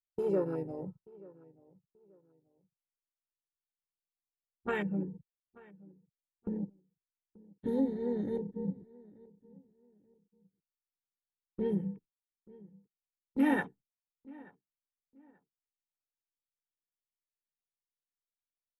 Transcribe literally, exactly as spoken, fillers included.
いいじゃないの。はいはい。うん。うんうんうんうん。うん。ね。